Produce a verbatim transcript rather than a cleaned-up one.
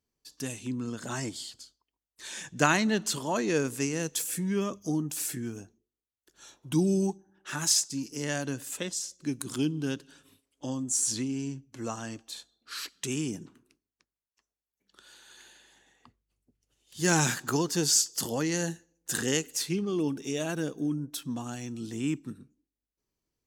der Himmel reicht. Deine Treue währt für und für. Du hast die Erde fest gegründet und sie bleibt stehen. Ja, Gottes Treue trägt Himmel und Erde und mein Leben.